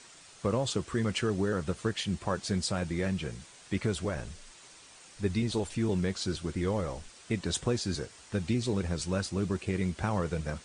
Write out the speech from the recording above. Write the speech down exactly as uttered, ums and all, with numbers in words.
But also premature wear of the friction parts inside the engine, because when the diesel fuel mixes with the oil, it displaces it. The diesel it has less lubricating power than the